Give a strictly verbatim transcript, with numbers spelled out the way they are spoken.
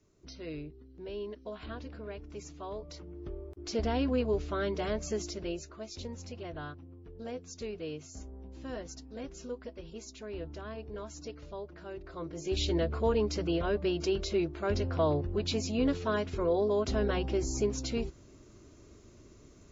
to mean, or how to correct this fault? Today we will find answers to these questions together. Let's do this. First, let's look at the history of diagnostic fault code composition according to the O B D two protocol, which is unified for all automakers since two thousand.